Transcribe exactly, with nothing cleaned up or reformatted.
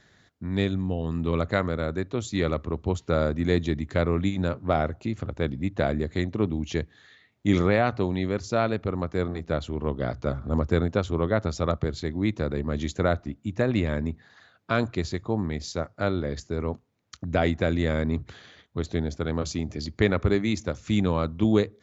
nel mondo. La Camera ha detto sì alla proposta di legge di Carolina Varchi, Fratelli d'Italia, che introduce il reato universale per maternità surrogata. La maternità surrogata sarà perseguita dai magistrati italiani anche se commessa all'estero da italiani. Questo in estrema sintesi. Pena prevista fino a due